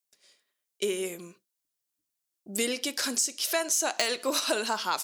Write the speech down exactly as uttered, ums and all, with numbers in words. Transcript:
øh, hvilke konsekvenser alkohol har haft